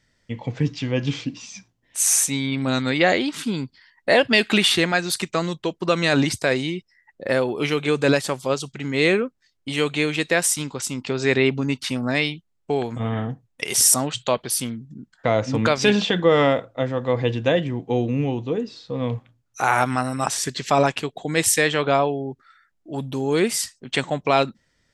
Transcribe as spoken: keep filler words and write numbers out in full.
Em competitivo é difícil. Sim, mano. E aí, enfim, é meio clichê, mas os que estão no topo da minha lista aí, é, eu eu joguei o The Last of Us, o primeiro, e joguei o G T A V, assim, que eu zerei bonitinho, né? E, pô, Aham. esses são os top, assim. Cara, são Nunca muito... Você vi. já chegou a, a jogar o Red Dead? Ou um ou dois? Ou não? Ah, mano, nossa, se eu te falar que eu comecei a jogar o, o dois eu tinha comprado.